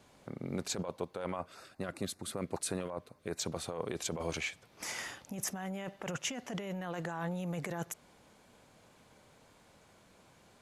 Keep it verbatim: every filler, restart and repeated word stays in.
Netřeba to téma nějakým způsobem podceňovat, je třeba, se, je třeba ho řešit. Nicméně, proč je tedy nelegální migrace